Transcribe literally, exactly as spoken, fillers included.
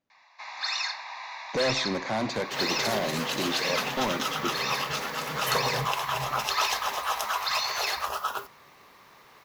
Thus, in the context of the times, it is abhorrent.